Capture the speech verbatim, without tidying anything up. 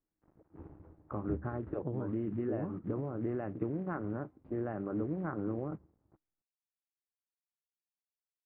Còn được hai chục mà đi đi làm, đúng rồi, đi làm trúng ngành á, đi làm mà đúng ngành luôn á.